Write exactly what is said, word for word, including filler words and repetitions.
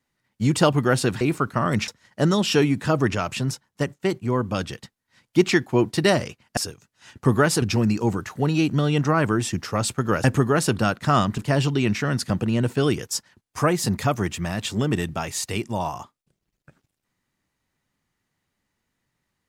You tell Progressive, hey, for car insurance, and they'll show you coverage options that fit your budget. Get your quote today. Progressive joined the over twenty-eight million drivers who trust Progressive. At Progressive dot com, to casualty insurance company and affiliates. Price and coverage match limited by state law.